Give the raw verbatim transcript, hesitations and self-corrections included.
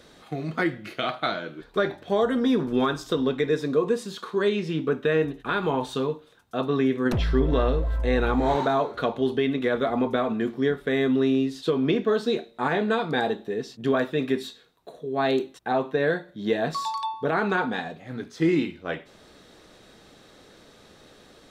Oh my God. Like, part of me wants to look at this and go, this is crazy, but then I'm also a believer in true love, and I'm all about couples being together. I'm about nuclear families. So me personally, I am not mad at this. Do I think it's quite out there? Yes, but I'm not mad. And the tea, like,